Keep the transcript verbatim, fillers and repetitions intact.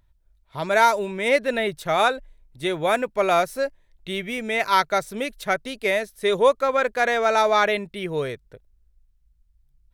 हमरा उम्मेद नहि छल जे वन प्लस टीवीमे आकस्मिक क्षतिकेँ सेहो कवर करैवला वारंटी होयत।